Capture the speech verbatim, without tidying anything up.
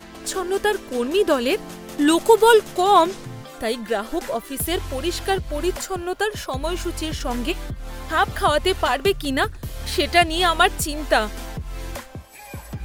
পরিচ্ছন্নতার কর্মী দলের লোকবল কম, তাই গ্রাহক অফিসের পরিষ্কার পরিচ্ছন্নতার সময়সূচির সঙ্গে খাপ খাওয়াতে পারবে কিনা সেটা নিয়ে আমার চিন্তা।